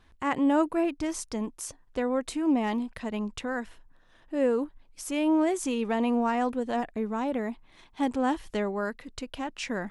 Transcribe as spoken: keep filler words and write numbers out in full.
At no great distance there were two men cutting turf, who, seeing Lizzie running wild without a rider, had left their work to catch her.